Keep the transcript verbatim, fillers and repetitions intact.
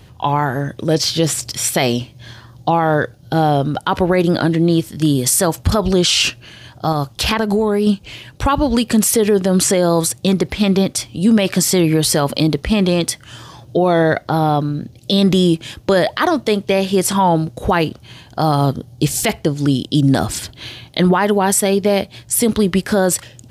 are, let's just say, are um, operating underneath the self-publish uh, category, probably consider themselves independent. You may consider yourself independent or um, indie, but I don't think that hits home quite uh, effectively enough. And why do I say that? Simply because